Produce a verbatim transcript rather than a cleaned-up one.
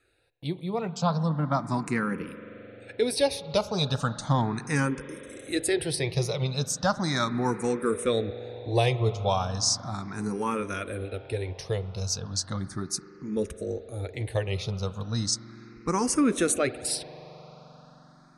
You you wanted to talk a little bit about vulgarity. It was just definitely a different tone, and it's interesting because, I mean, it's definitely a more vulgar film language-wise, um, and a lot of that ended up getting trimmed as it was going through its multiple uh, incarnations of release. But also it's just like